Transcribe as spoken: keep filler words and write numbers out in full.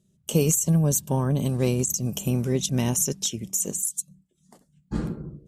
Kaysen was born and raised in Cambridge, Massachusetts.